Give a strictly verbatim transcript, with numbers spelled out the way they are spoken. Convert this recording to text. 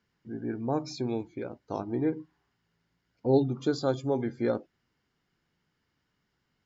gibi bir maksimum fiyat tahmini oldukça saçma bir fiyat.